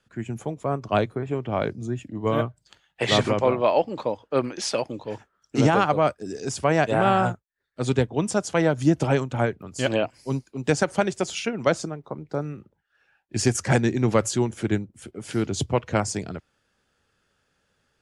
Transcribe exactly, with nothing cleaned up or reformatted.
Küchenfunk waren drei Köche unterhalten sich über. Ja. Hey, Stefan Paul war auch ein Koch. Ähm, ist auch ein Koch. Ja, aber es war ja, ja immer, also der Grundsatz war ja, wir drei unterhalten uns. Ja. Und, und deshalb fand ich das so schön. Weißt du, dann kommt dann, ist jetzt keine Innovation für den, für, für das Podcasting an.